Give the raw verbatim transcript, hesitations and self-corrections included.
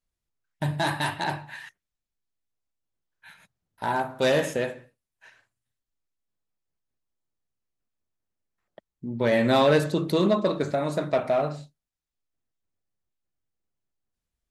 Ah, puede ser. Bueno, ahora es tu turno porque estamos empatados.